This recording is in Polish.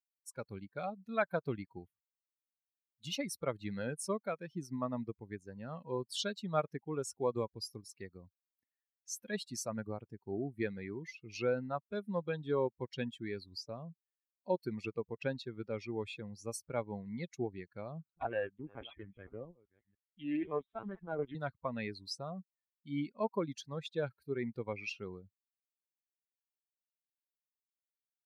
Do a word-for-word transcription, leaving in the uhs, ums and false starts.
Z katolika dla katolików. Dzisiaj sprawdzimy, co katechizm ma nam do powiedzenia o trzecim artykule składu apostolskiego. Z treści samego artykułu wiemy już, że na pewno będzie o poczęciu Jezusa, o tym, że to poczęcie wydarzyło się za sprawą nie człowieka, ale Ducha Świętego, i o samych narodzinach Pana Jezusa i okolicznościach, które im towarzyszyły.